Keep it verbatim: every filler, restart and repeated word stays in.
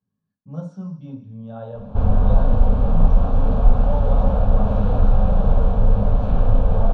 Nasıl bir dünyaya bunu yani